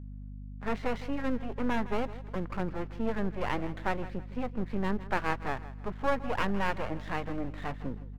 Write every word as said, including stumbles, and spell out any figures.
Recherchieren Sie immer selbst und konsultieren Sie einen qualifizierten Finanzberater, bevor Sie Anlageentscheidungen treffen.